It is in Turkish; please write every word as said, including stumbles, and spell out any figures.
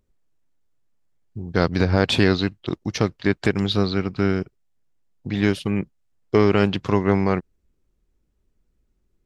Ya bir de her şey hazırdı. Uçak biletlerimiz hazırdı. Biliyorsun öğrenci programı var.